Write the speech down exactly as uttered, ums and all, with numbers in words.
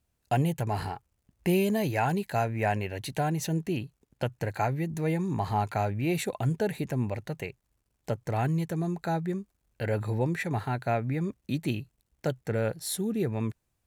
अन्यतमः तेन यानि काव्यानि रचितानि सन्ति तत्र काव्यद्वयं महाकाव्येषु अन्तर्हितं वर्तते तत्रान्यतमं काव्यं रघुवंशमहाकाव्यम् इति तत्र सूर्यवंश